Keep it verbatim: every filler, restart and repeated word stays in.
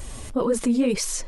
What was the use?